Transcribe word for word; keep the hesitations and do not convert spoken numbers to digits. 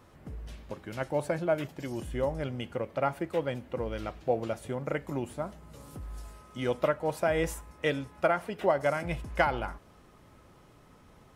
Porque una cosa es la distribución, el microtráfico dentro de la población reclusa, y otra cosa es el tráfico a gran escala.